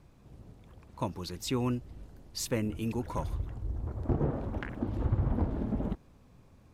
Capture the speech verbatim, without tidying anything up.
Komposition Sven Ingo Koch.